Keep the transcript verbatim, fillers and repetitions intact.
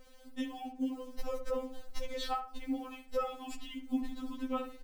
এবং কোন উদ্ধার থেকে সাতটি মৌলিক দ্বারা নষ্টি গঠিত হতে পারে।